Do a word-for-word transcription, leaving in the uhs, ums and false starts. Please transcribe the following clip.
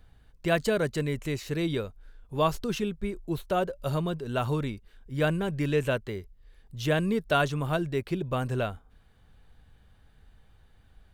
त्याच्या रचनेचे श्रेय वास्तुशिल्पी उस्ताद अहमद लाहोरी यांना दिले जाते, ज्यांनी ताजमहाल देखील बांधला.